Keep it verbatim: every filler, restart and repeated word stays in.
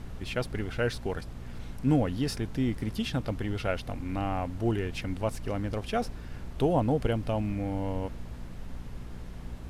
ты сейчас превышаешь скорость. Но если ты критично там превышаешь там на более чем двадцать километров в час, то оно прям там э,